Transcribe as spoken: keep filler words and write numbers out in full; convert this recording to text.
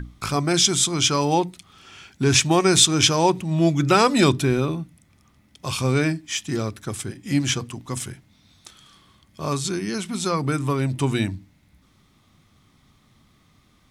חמש עשרה שעות ל-שמונה עשרה שעות מוקדם יותר אחרי שתיית קפה, אם שתו קפה. אז יש בזה הרבה דברים טובים.